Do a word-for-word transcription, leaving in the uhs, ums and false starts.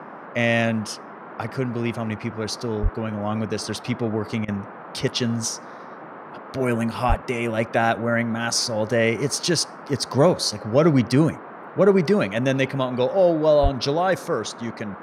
And I couldn't believe how many people are still going along with this. There's people working in kitchens, a boiling hot day like that, wearing masks all day. It's just, it's gross. Like, what are we doing? What are we doing? And then they come out and go, oh, well, on July first, you can